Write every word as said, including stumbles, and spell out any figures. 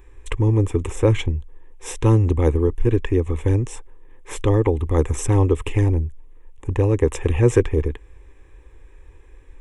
moments of the session, stunned by the rapidity of events, startled by the sound of cannon, the delegates had hesitated.